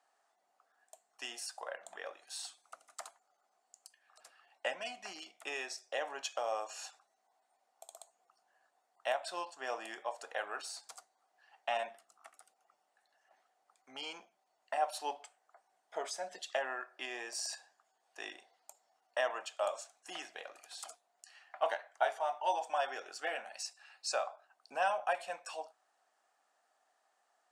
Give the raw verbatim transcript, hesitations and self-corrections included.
these squared values. M A D is average of absolute value of the errors and mean absolute percentage error is the average of these values. Okay, I found all of my values. Very nice. So now I can talk